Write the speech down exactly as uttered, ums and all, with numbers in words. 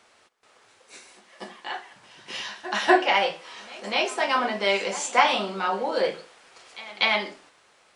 Okay, the next thing I'm going to do is stain my wood. And